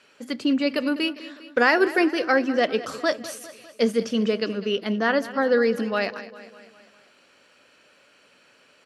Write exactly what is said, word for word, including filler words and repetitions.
is the Team Jacob movie, but I would frankly argue that Eclipse is the Team Jacob movie, and that is part of the reason why I,